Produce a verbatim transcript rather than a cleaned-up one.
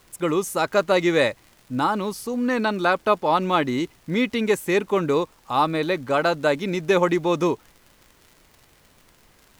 ಗಳು ಸಖತ್ತಾಗಿವೆ! ನಾನು ಸುಮ್ನೆ ನನ್ ಲ್ಯಾಪ್ಟಾಪ್ ಆನ್ ಮಾಡಿ, ಮೀಟಿಂಗ್ಗೆ ಸೇರ್ಕೊಂಡು ಆಮೇಲೆ ಗಡದ್ದಾಗಿ ನಿದ್ದೆ ಹೊಡಿಬೋದು.